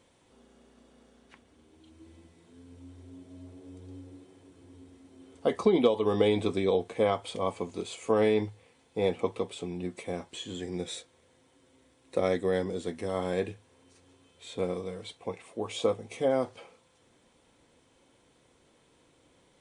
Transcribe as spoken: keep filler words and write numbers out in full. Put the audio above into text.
I cleaned all the remains of the old caps off of this frame and hooked up some new caps using this diagram as a guide. So there's point four seven cap,